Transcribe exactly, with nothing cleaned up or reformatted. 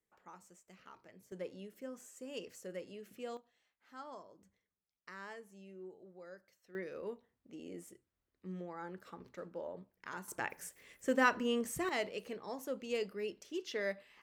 process to happen so that you feel safe, so that you feel held as you work through these more uncomfortable aspects. So that being said, it can also be a great teacher